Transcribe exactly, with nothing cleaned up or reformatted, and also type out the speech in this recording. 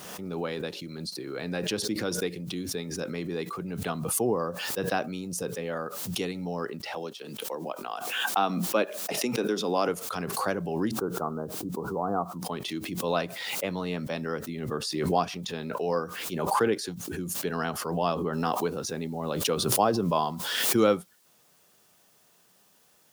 the way that humans do, and that just because they can do things that maybe they couldn't have done before, that that means that they are getting more intelligent or whatnot. Um, but I think that there's a lot of kind of credible research on this. People who I often point to, people like Emily M. Bender at the University of Washington, or you know critics who've, who've been around for a while who are not with us anymore, like Joseph Weizenbaum, who have